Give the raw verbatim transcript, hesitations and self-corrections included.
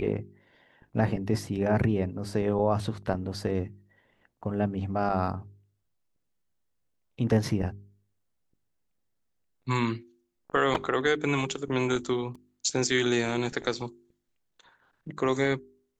que la gente siga riéndose o asustándose con la misma intensidad. Mm, pero creo que depende mucho también de tu sensibilidad en este caso. Creo que